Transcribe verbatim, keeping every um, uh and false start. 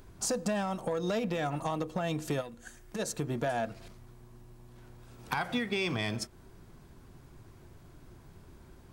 Sit down or lay down on the playing field. This could be bad. After your game ends,